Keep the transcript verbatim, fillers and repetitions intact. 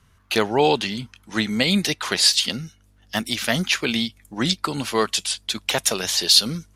Gherardi remained a Christian and eventually reconverted to Catholicism.